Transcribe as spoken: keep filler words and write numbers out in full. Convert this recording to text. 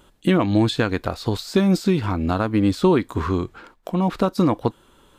今申し上げた率先垂範並びに創意工夫、このふたつのこと